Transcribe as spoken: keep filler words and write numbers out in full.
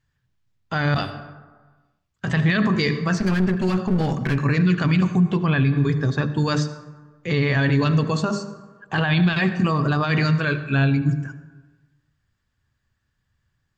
ah, hasta el final, porque básicamente tú vas como recorriendo el camino junto con la lingüista, o sea, tú vas eh, averiguando cosas a la misma vez que lo, las va averiguando la, la lingüista.